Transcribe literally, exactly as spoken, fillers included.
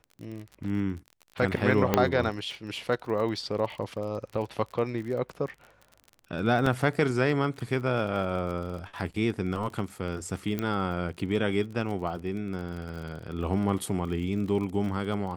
مم. امم كان فاكر حلو منه قوي حاجة انا برضه. مش مش فاكره قوي الصراحة، فلو تفكرني بيه اكتر. لا انا فاكر زي ما انت كده آه، حكيت ان هو كان في سفينة كبيرة جدا، وبعدين آه، اللي هم الصوماليين دول جم هجموا